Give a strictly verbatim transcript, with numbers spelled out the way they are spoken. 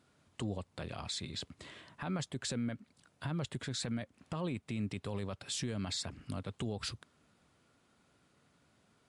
tuottajaa siis. Hämmästyksemme, hämmästykseksemme talitintit olivat syömässä noita tuoksu